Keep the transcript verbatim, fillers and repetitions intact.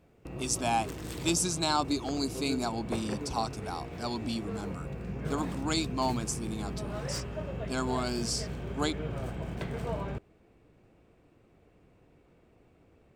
is that this is now the only thing that will be talked about, that will be remembered. There were great moments leading up to this. There was great